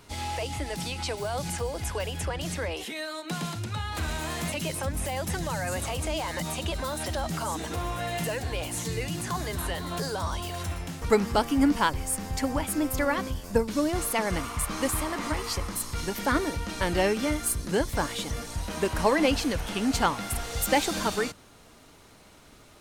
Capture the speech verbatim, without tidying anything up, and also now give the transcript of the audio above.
Faith in the Future World Tour twenty twenty-three. Tickets on sale tomorrow at eight a.m. at ticketmaster dot com. Don't miss Louis Tomlinson live. From Buckingham Palace to Westminster Abbey, the royal ceremonies, the celebrations, the family, and oh yes, the fashion. The coronation of King Charles. Special coverage.